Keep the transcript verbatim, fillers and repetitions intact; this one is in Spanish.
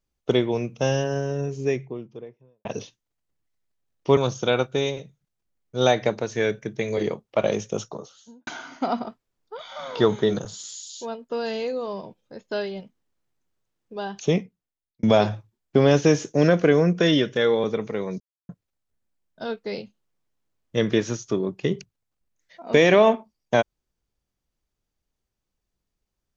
Preguntas de cultura general. Por mostrarte la capacidad que tengo yo para estas cosas. ¿Qué opinas? Cuánto ego. Está bien. Va. ¿Sí? Sí. Va. Tú me haces una pregunta y yo te hago otra pregunta. Ok. Empiezas tú, ¿ok? Ok. Pero